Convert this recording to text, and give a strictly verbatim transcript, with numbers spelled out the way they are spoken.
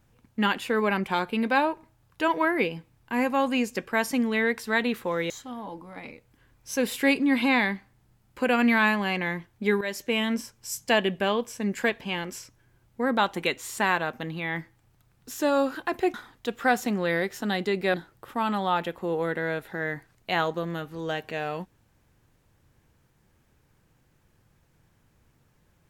Not sure what I'm talking about? Don't worry. I have all these depressing lyrics ready for you. So great. So straighten your hair. Put on your eyeliner, your wristbands, studded belts, and trip pants. We're about to get sad up in here. So I picked depressing lyrics, and I did go chronological order of her album of Let Go.